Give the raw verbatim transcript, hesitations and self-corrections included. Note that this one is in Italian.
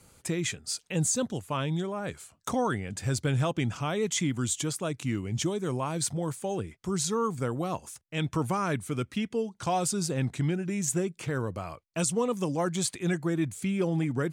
and simplifying your life. Corient has been helping high achievers just like you enjoy their lives more fully, preserve their wealth, and provide for the people, causes, and communities they care about. As one of the largest integrated fee-only red